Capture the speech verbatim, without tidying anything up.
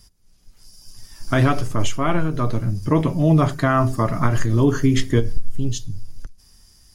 Hy hat derfoar soarge dat der in protte oandacht kaam foar archeologyske fynsten.